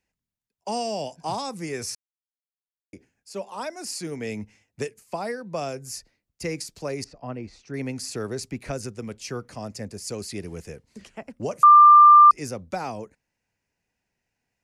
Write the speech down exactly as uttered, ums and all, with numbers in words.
Oh, obvious. So I'm assuming that Firebuds takes place on a streaming service because of the mature content associated with it. Okay. What is about